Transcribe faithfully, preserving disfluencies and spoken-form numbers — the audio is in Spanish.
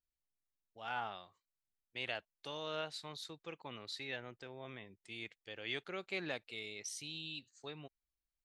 Wow. Mira, todas son súper conocidas, no te voy a mentir, pero yo creo que la que sí fue